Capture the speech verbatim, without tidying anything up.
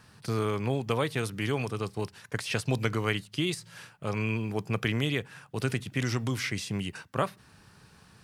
Ну, давайте разберем вот этот вот, как сейчас модно говорить, кейс, вот на примере вот этой теперь уже бывшей семьи. Прав?